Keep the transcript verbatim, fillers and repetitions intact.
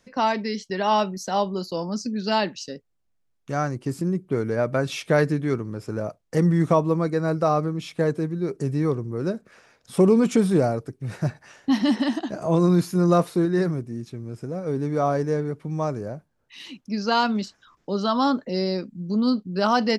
Kardeşleri, abisi, ablası olması güzel bir şey. Yani kesinlikle öyle ya. Ben şikayet ediyorum mesela. En büyük ablama genelde abimi şikayet edebiliyor, ediyorum böyle. Sorunu çözüyor artık. Ya onun üstüne laf söyleyemediği için mesela. Öyle bir aile yapım var ya. Güzelmiş. O zaman e, bunu daha